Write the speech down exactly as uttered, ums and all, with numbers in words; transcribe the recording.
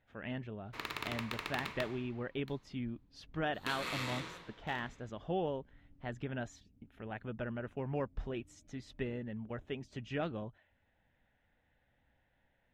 for Angela, and the fact that we were able to spread out amongst the cast as a whole has given us, for lack of a better metaphor, more plates to spin and more things to juggle.